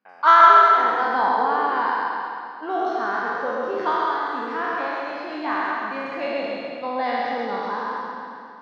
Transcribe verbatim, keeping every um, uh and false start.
อ่าอยากจะบอกว่าลูกค้าทุกคนที่เข้ามาสี่ห้าเคสนี่คืออยาก discredit โรงแรมคุณเหรอคะ